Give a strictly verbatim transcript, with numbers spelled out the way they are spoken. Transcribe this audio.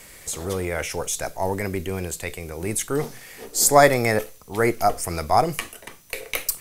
It's a really uh, short step. All we're going to be doing is taking the lead screw, sliding it right up from the bottom,